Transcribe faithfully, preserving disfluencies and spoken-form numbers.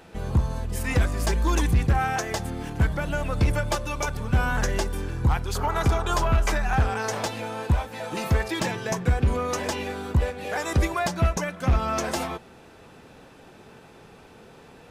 See as the security tight, my fellow mo give a bottle back tonight. I just wanna show the world say I if you don't let them know anything we go break us.